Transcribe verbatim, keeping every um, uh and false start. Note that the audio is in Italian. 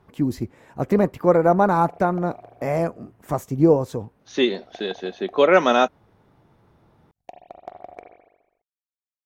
chiusi, altrimenti correre a Manhattan è fastidioso. Sì, sì, sì, sì. Correre a Manhattan